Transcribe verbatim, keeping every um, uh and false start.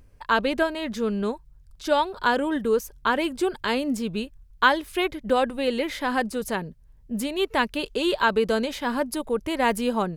আবেদনের জন্য চং আরুলডোস আরেকজন আইনজীবী আলফ্রেড ডডওয়েলের সাহায্য চান, যিনি তাঁকে এই আবেদনে সাহায্য করতে রাজি হন।